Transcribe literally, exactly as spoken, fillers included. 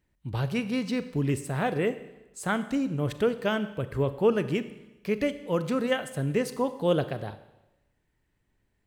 ᱵᱷᱟᱜᱮ ᱜᱮ ᱡᱮ ᱯᱩᱞᱤᱥ ᱥᱟᱦᱟᱨ ᱨᱮ ᱥᱟᱹᱱᱛᱤ ᱱᱚᱥᱴᱚᱭ ᱠᱟᱱ ᱯᱟᱹᱴᱷᱩᱣᱟᱹ ᱠᱚ ᱞᱟᱹᱜᱤᱫ ᱠᱮᱴᱮᱡ ᱚᱨᱡᱚ ᱨᱮᱭᱟᱜ ᱥᱟᱸᱫᱮᱥ ᱠᱚ ᱠᱳᱞ ᱟᱠᱟᱫᱟ ᱾